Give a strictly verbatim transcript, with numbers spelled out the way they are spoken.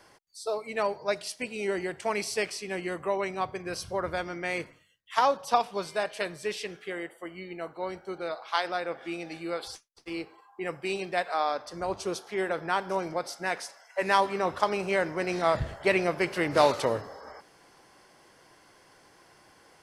So, you know, like speaking, you're, you're twenty-six, you know, you're growing up in the sport of M M A. How tough was that transition period for you, you know, going through the highlight of being in the U F C, you know, being in that uh, tumultuous period of not knowing what's next, and now, you know, coming here and winning, uh, getting a victory in Bellator?